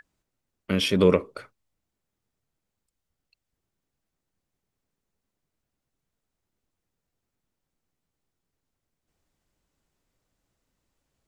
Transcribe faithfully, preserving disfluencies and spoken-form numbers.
ماشي دورك.